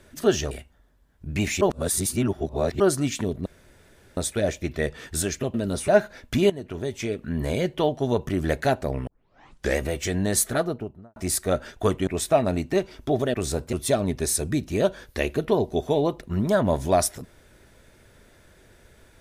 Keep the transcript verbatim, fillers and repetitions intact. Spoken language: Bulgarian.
Твържал е. Бивши си стил хубави, различни от настоящите, защото ме настоях, пиенето вече не е толкова привлекателно. Те вече не страдат от натиска, който и останалите по времето за социалните събития, тъй като алкохолът няма власт